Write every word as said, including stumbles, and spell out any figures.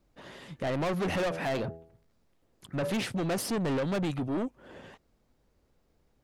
يعني مارفل حلوه في حاجه، مفيش ممثل من اللي هما بيجيبوه